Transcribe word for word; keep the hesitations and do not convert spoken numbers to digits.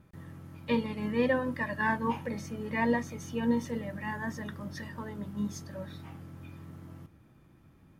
El heredero encargado presidirá las sesiones celebradas del Consejo de Ministros.